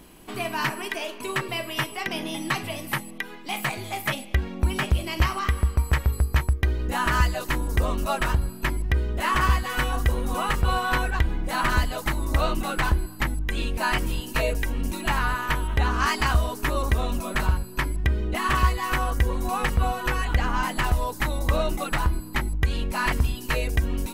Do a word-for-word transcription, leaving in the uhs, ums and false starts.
Whatever we take to marry them in my dreams. Listen, listen, we live in an hour. Dahalo kuhongora, dahalo kuhongora, dahalo kuhongora. Tika ninge fundula, dahalo kuhongora, dahalo kuhongora, dahalo kuhongora. Tika ninge fundula.